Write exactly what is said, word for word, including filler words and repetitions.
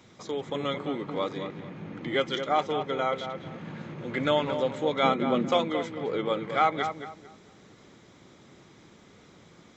So von Neuenkrug quasi. Die ganze Straße hochgelatscht und genau in unserem Vorgarten über den Zaun gesprungen, über den Graben gesprungen.